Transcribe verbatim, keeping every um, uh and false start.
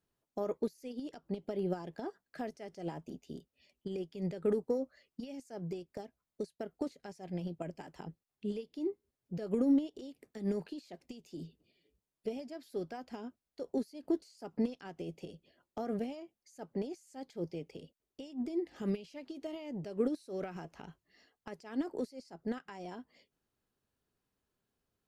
और उससे ही अपने परिवार का खर्चा चलाती थी। लेकिन दगड़ू को यह सब देखकर उस पर कुछ असर नहीं पड़ता था। लेकिन दगड़ू में एक अनोखी शक्ति थी। वह जब सोता था तो उसे कुछ सपने आते थे और वह सपने सच होते थे। एक दिन हमेशा की तरह दगड़ू सो रहा था। अचानक उसे सपना आया